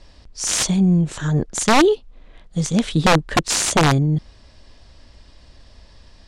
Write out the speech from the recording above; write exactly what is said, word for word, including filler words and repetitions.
Sin fancy, as if you could sin.